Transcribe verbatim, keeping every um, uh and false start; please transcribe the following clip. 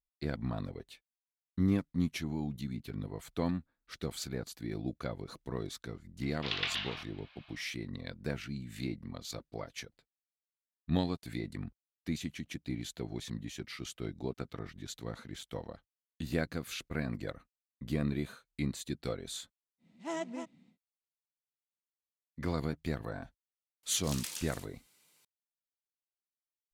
и обманывать. Нет ничего удивительного в том, что вследствие лукавых происков дьявола с Божьего попущения даже и ведьма заплачет. Молот ведьм, тысяча четыреста восемьдесят шестой год от Рождества Христова. Яков Шпренгер, Генрих Инститорис. Глава первая. Сон первый.